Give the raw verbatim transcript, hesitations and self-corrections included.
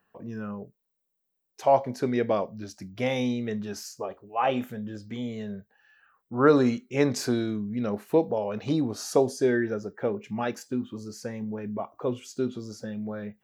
you know, talking to me about just the game and just like life and just being really into, you know, football. And he was so serious as a coach. Mike Stoops was the same way. Coach Stoops was the same way.